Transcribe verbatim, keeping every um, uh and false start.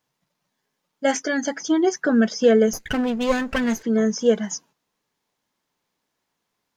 Las transacciones comerciales convivían con las financieras.